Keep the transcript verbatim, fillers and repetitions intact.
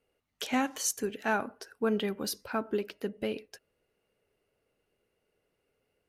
Kath stood out when there was public debate.